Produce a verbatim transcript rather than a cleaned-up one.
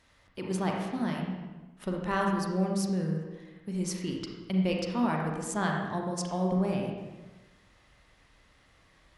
It was like flying, for the path was worn smooth with his feet and baked hard with the sun almost all the way.